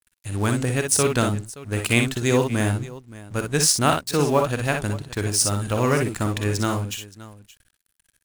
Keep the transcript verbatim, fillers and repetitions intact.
And when they had so done, they came to the old man, but this not till what had happened to his son had already come to his knowledge.